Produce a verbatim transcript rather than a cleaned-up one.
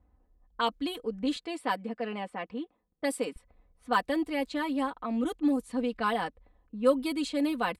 आपली उद्दिष्टे साध्य करण्यासाठी तसेच स्वातंत्र्याच्या ह्या अमृतमहोत्सवी काळात योग्य दिशेने वाटचाल